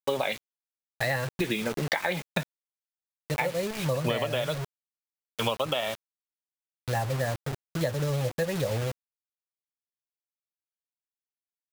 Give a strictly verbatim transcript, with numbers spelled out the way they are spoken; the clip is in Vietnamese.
như vậy. Vậy à? Cái gì nó cũng cãi. Cãi đấy một vấn đề. vấn đề đó. Một vấn đề. Là bây giờ bây giờ tôi đưa một cái ví dụ